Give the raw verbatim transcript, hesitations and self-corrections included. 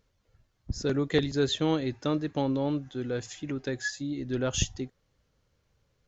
Sa localisation est indépendante de la phyllotaxie et de l'architecture.